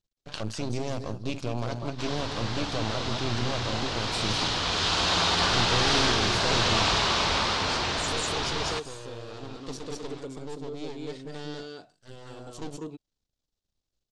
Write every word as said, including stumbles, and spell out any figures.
خمسين جنيه هتقضيك، لو معاك مية جنيه هتقضيك، لو معاك ميتين جنيه هتقضيك وهتسيب. انت ايه شايف؟ انا متفق جدا مع النقطة دي، ان احنا المفروض